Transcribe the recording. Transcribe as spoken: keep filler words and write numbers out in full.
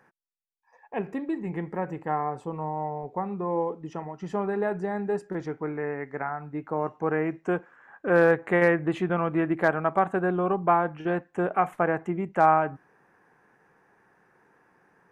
Eh, il team building in pratica sono quando, diciamo, ci sono delle aziende, specie quelle grandi, corporate, eh, che decidono di dedicare una parte del loro budget a fare attività